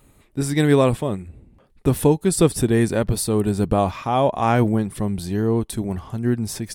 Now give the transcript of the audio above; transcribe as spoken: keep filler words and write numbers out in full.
This is going to be a lot of fun. The focus of today's episode is about how I went from zero to one hundred sixty